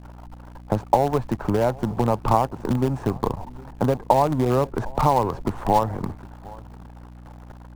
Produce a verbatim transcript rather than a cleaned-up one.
has always declared that Bonaparte is invincible, and that all Europe is powerless before him.